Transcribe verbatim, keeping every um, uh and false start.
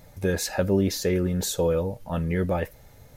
This heavily saline soil on nearby